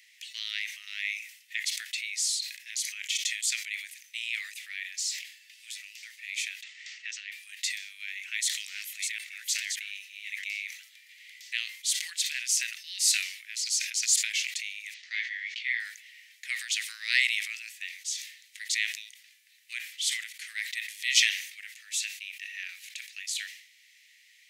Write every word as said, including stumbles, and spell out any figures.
apply my expertise as much to somebody with knee arthritis who's an older patient as I would to a high school athlete who hurts their knee in a game. Now, sports medicine also, as a, as a specialty in primary care, covers a variety of other things. For example, what sort of corrected vision would a person need to have to play certain